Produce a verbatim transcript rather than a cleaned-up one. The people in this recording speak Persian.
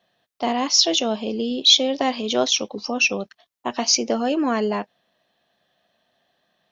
در عصر جاهلی شعر در حجاز شکوفا شد و قصیده‌های معلق